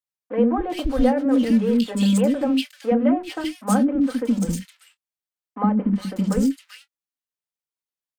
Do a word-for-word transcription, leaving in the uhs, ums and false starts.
Наиболее популярным и действенным методом является матрица судьбы. Матрица судьбы